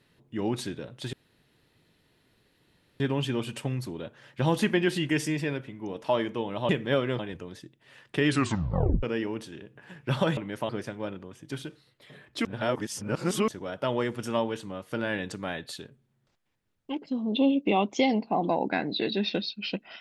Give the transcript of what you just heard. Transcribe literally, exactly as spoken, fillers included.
油脂的这些这些东西都是充足的。然后这边就是一个新鲜的苹果，掏一个洞，然后也没有任何点东西，可以说是喝的油脂，然后里面放和相关的东西，就是就还有个新的，很奇怪，但我也不知道为什么芬兰人这么爱吃。那可能就是比较健康吧，我感觉就是就是